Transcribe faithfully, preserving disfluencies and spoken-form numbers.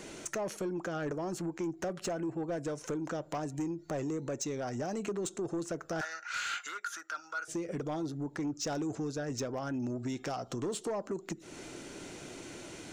इसका फिल्म का advance booking तब चालू होगा जब फिल्म का पाँच दिन पहले बचेगा, यानी कि दोस्तों हो सकता है एक सितंबर से एडवांस बुकिंग चालू हो जाए जवान मूवी का। तो दोस्तों आप लोग